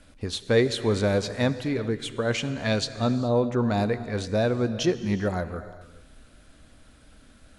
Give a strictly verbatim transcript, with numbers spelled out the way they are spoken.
His face was as empty of expression, as unmelodramatic as that of a jitney driver.